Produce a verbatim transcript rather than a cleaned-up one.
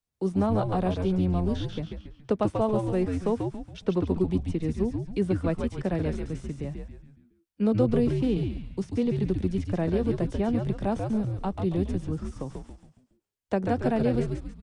Узнала о рождении малышки, то послала своих сов, чтобы погубить Терезу и захватить королевство себе. Но добрые феи успели предупредить королеву Татьяну Прекрасную о прилете злых сов. Тогда королева